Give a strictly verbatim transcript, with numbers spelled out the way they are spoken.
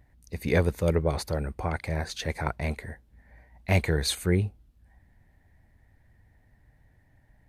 If you ever thought about starting a podcast, check out Anchor. Anchor is free.